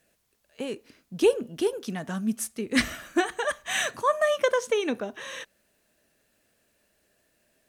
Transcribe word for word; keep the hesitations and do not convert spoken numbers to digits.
え元, 元気な断蜜っていうこんな言い方していいのか。